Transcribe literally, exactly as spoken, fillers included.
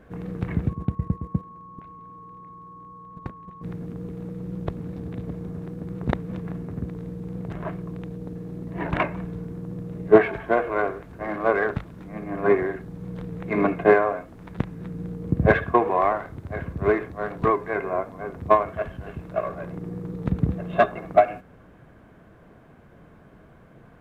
Your successor has a train letter from Union leaders, Pimentel and Escobar, asked for release and broke deadlock. We had the following. That's this already. That's something funny.